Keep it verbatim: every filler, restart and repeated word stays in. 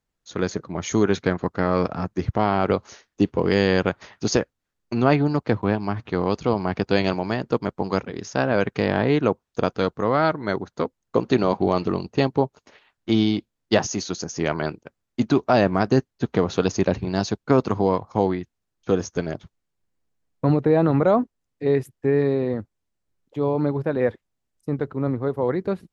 Suele ser como shooters que enfocado a disparo, tipo guerra. Entonces, no hay uno que juegue más que otro, más que todo en el momento. Me pongo a revisar, a ver qué hay, lo trato de probar, me gustó, continúo jugándolo un tiempo y, y así sucesivamente. Y tú, además de tú que sueles ir al gimnasio, ¿qué otro juego- hobby sueles tener? Como te había nombrado, este, yo me gusta leer. Siento que uno de mis hobbies favoritos.